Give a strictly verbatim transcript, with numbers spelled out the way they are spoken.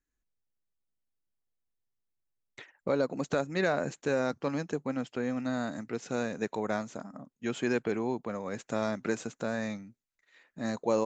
Hola, ¿cómo estás? Mira, este, actualmente, bueno, estoy en una empresa de, de cobranza. Yo soy de Perú, bueno, esta empresa está en, en Ecuador.